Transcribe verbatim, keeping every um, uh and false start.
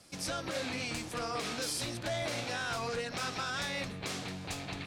Some relief from the scenes playing out in my mind.